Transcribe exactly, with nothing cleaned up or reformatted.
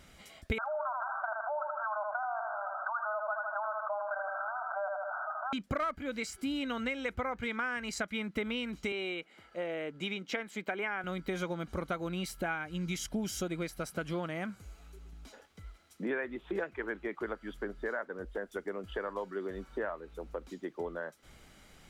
Il proprio destino nelle proprie mani sapientemente eh, di Vincenzo Italiano, inteso come protagonista indiscusso di questa stagione? Direi di sì, anche perché è quella più spensierata, nel senso che non c'era l'obbligo iniziale, siamo partiti con